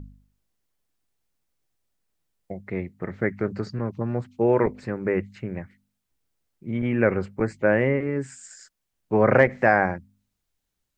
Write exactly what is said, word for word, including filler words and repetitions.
Ok, perfecto. Entonces nos vamos por opción B, China. Y la respuesta es correcta.